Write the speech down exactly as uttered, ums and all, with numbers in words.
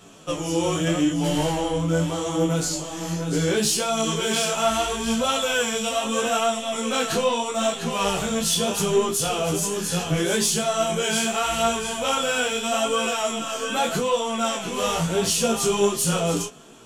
ایمان من است شب اول قبرم نکنم وحشت و ترس شب اول قبرم نکنم وحشت و ترس